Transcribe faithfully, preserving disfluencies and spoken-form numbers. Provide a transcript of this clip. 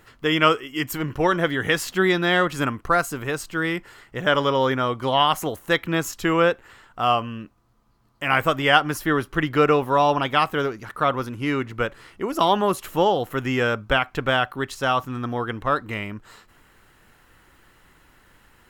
They, you know, it's important to have your history in there, which is an impressive history. It had a little, you know, gloss, a little thickness to it. Um, and I thought the atmosphere was pretty good overall. When I got there, the crowd wasn't huge, but it was almost full for the uh, back-to-back Rich South and then the Morgan Park game.